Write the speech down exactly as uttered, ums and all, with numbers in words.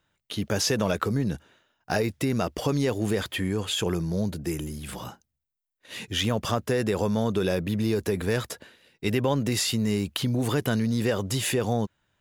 qui passait dans la commune, a été ma première ouverture sur le monde des livres. J'y empruntais des romans de la Bibliothèque verte et des bandes dessinées qui m'ouvraient un univers différent